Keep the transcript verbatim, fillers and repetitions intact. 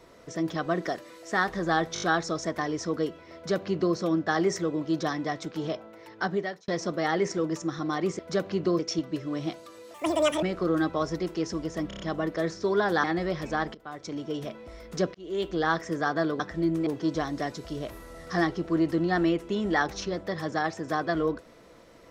संख्या बढ़कर सात हजार चार सौ सैतालीस हो गई, जबकि दो सौ उनतालीस लोगों की जान जा चुकी है। अभी तक छह सौ बयालीस लोग इस महामारी से, जबकि दो ठीक भी हुए हैं। में कोरोना पॉजिटिव केसों की संख्या बढ़कर सोलह लाख निन्यानवे हजार के पार चली गई है, जबकि एक लाख से ज्यादा लोगों की जान जा चुकी है। हालांकि पूरी दुनिया में तीन लाख छिहत्तर हजार से ज्यादा लोग